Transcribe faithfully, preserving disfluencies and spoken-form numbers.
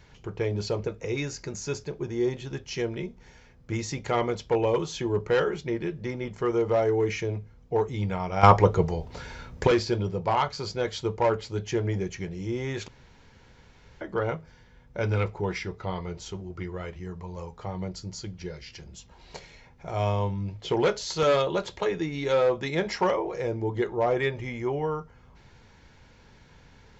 pertain to something. A is consistent with the age of the chimney. B, see comments below. C, repairs needed. D, need further evaluation. Or E, not applicable. Placed into the boxes next to the parts of the chimney that you're going to use. Diagram. And then, of course, your comments will be right here below. Comments and suggestions. Um, so let's uh, let's play the uh, the intro, and we'll get right into your